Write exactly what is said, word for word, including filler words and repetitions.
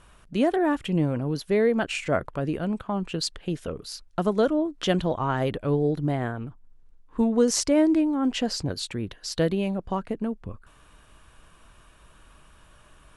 The other afternoon I was very much struck by the unconscious pathos of a little gentle-eyed old man who was standing on Chestnut Street studying a pocket notebook.